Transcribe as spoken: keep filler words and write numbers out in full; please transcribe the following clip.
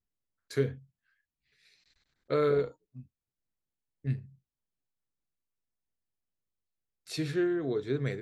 对，呃，嗯。其实我觉得美